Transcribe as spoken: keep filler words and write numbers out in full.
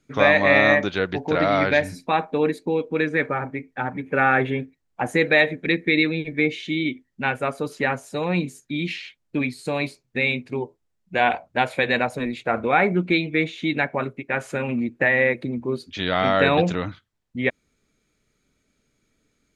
Reclamando é, de por conta de arbitragem. diversos fatores, como, por exemplo, a arbi- a arbitragem. A C B F preferiu investir nas associações e instituições dentro da- das federações estaduais do que investir na qualificação de técnicos. De Então, árbitro.